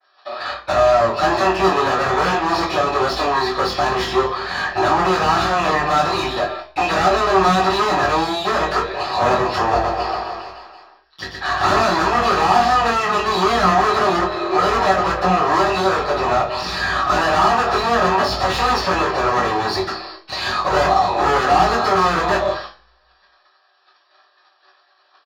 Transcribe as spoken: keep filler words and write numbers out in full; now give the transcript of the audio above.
கண்டென்ட்லயும் இல்லை, வேர்ல்ட் மியூசிக்ல வந்து வெஸ்டர்ன் மியூசிக்கோ ஸ்பானிஷ்லயோ நம்முடைய ராகங்கள் மாதிரி இல்லை. இந்த ராகங்கள் மாதிரியே நிறைய இருக்கு உலகம் ஃபுல்லாக. ஆனா நம்முடைய ராகங்கள் வந்து ஏன் அவ்வளோ வேறுபாடு மட்டும் உயர்ந்தோ இருக்குதுன்னா அந்த ராகத்திலேயே ரொம்ப ஸ்பெஷலைஸ் பண்ணிருக்கு நம்முடைய மியூசிக். ஒரு ராகத்தோட ரொம்ப